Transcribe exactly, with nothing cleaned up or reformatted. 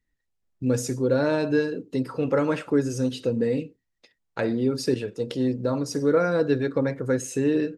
uma segurada, tem que comprar umas coisas antes também. Aí, ou seja, tem que dar uma segurada, ver como é que vai ser.